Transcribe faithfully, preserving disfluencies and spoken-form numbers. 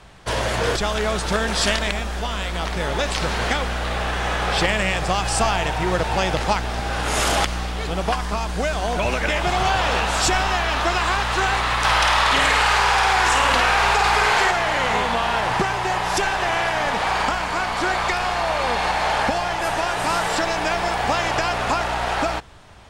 Chelios turns, Shanahan flying up there. Lidstrom, go! Shanahan's offside if he were to play the puck. So Nabokov will. Oh, look at Gave it away! Shanahan for the hat trick! Yes! Oh, the victory! Oh, my. Brendan Shanahan! A hat trick goal! Boy, Nabokov should have never played that puck. The